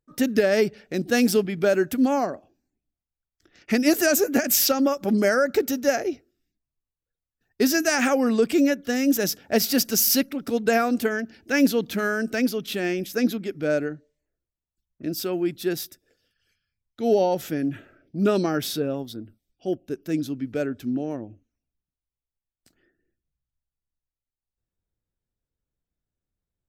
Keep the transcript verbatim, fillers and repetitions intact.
today and things will be better tomorrow. And doesn't that sum up America today? Isn't that how we're looking at things? As, as just a cyclical downturn? Things will turn, things will change, things will get better. And so we just go off and numb ourselves and hope that things will be better tomorrow.